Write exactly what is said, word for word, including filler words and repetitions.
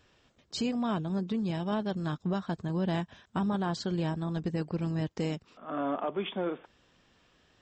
Çiğ malyň dünýä bazaryna wakatyna görä amal aşyrylýanyny bize görüň berdi. Обычно